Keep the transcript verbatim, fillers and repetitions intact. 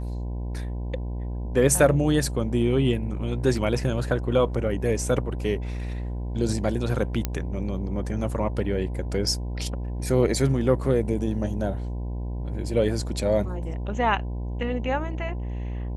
Debe estar muy escondido y en unos decimales que no hemos calculado, pero ahí debe estar porque los decimales no se repiten, no, no, no tienen una forma periódica. Entonces, eso, eso es muy loco de, de- de imaginar. No sé si lo habías escuchado antes. Vaya. O sea, definitivamente.